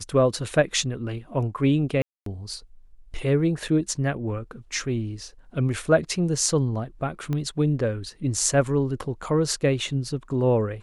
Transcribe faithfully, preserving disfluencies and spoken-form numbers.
dwelt affectionately on Green Gables, peering through its network of trees and reflecting the sunlight back from its windows in several little coruscations of glory.